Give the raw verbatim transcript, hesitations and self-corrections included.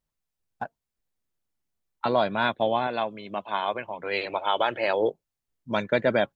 ออร่อยมากเพราะว่าเรามีมะพร้าวเป็นของตัวเองมะพร้าวบ้านแพ้วมันก็จะแบบ